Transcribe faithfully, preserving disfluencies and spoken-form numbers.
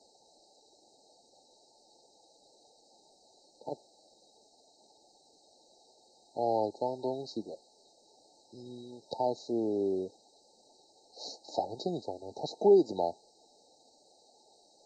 它哦，装东西的，嗯，它是房间里装东西，它是柜子吗？